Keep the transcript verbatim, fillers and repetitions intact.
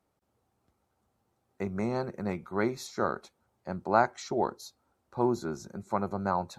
A man in a gray shirt and black shorts poses in front of a mountain.